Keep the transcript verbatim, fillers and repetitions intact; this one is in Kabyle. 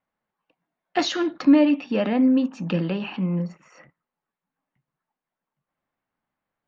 Acu n tmerrit yerran mi yettgalla iḥennet.